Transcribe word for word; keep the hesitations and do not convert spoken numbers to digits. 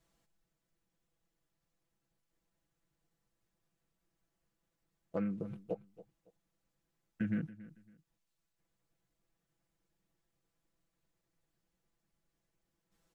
Anladım. Hı hı.